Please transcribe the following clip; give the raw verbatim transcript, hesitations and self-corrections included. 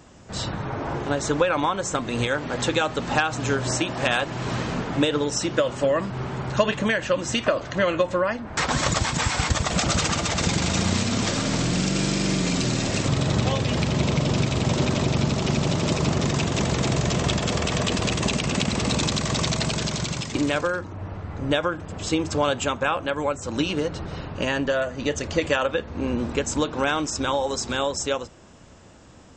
And I said, wait, I'm onto something here. I took out the passenger seat pad, made a little seatbelt for him. Colby, come here, show him the seatbelt. Come here, want to go for a ride? Colby. He never, never seems to want to jump out, never wants to leave it, and uh, he gets a kick out of it and gets to look around, smell all the smells, see all the